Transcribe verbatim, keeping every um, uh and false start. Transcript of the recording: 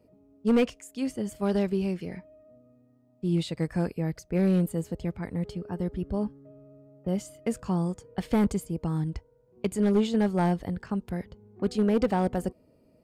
You make excuses for their behavior. Do you sugarcoat your experiences with your partner to other people? This is called a fantasy bond. It's an illusion of love and comfort, which you may develop as a